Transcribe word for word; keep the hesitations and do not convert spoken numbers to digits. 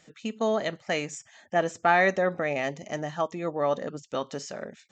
the people and place that inspired their brand and the healthier world it was built to serve.